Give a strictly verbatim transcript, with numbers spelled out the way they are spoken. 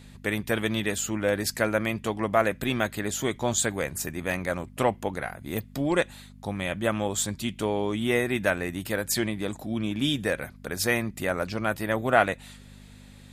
per intervenire sul riscaldamento globale prima che le sue conseguenze divengano troppo gravi. Eppure, come abbiamo sentito ieri dalle dichiarazioni di alcuni leader presenti alla giornata inaugurale,